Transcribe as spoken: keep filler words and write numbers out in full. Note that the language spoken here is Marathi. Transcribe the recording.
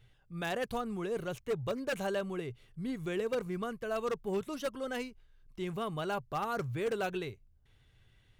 मॅरेथॉनमुळे रस्ते बंद झाल्यामुळे मी वेळेवर विमानतळावर पोहोचू शकलो नाही तेव्हा मला पार वेड लागले.